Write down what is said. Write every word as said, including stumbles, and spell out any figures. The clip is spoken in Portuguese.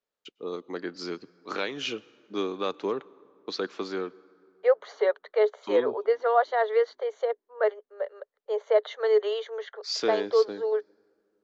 uh, como é que é dizer, range de, de ator, consegue fazer. Eu percebo que tu queres dizer, tudo. O Denzel Washington às vezes tem, sempre, tem certos maneirismos que sim, têm todos sim. os